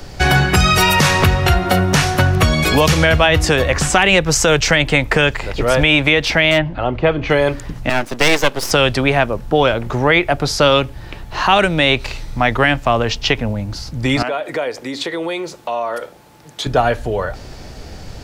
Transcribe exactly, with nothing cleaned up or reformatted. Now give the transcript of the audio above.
Welcome everybody to an exciting episode of Tran Can Cook. That's it's right. me, Viet Tran. And I'm Kevin Tran. And on today's episode, do we have a boy, a great episode, how to make my grandfather's chicken wings. These right. guys, guys, these chicken wings are to die for.